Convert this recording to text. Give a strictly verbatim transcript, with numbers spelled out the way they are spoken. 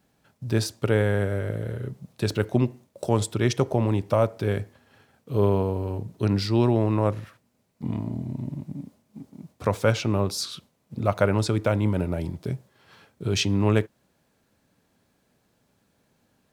despre, despre cum construiești o comunitate uh, în jurul unor um, professionals la care nu se uita nimeni înainte uh, și nu le